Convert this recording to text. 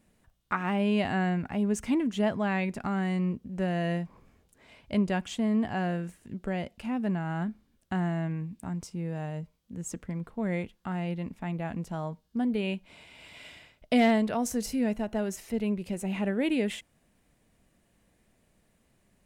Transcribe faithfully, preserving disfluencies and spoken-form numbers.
I um I was kind of jet lagged on the induction of Brett Kavanaugh um onto uh, the Supreme Court. I didn't find out until Monday. And also, too, I thought that was fitting because I had a radio show